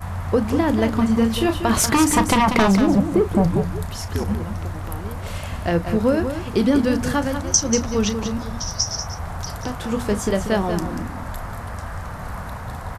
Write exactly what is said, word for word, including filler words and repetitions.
Au-delà de la candidature, parce que c'était l'occasion, puisque euh, pour eux, eh bien, de travailler sur des projets. Pas toujours facile à faire en